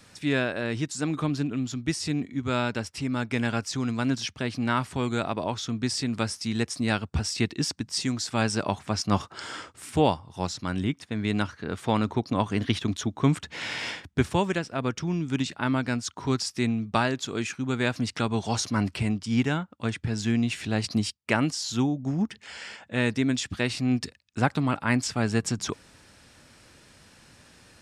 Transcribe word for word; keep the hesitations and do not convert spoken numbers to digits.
Dass wir äh, hier zusammengekommen sind, um so ein bisschen über das Thema Generation im Wandel zu sprechen, Nachfolge, aber auch so ein bisschen, was die letzten Jahre passiert ist, beziehungsweise auch was noch vor Rossmann liegt, wenn wir nach vorne gucken, auch in Richtung Zukunft. Bevor wir das aber tun, würde ich einmal ganz kurz den Ball zu euch rüberwerfen. Ich glaube, Rossmann kennt jeder, euch persönlich vielleicht nicht ganz so gut. Äh, dementsprechend sagt doch mal ein, zwei Sätze zu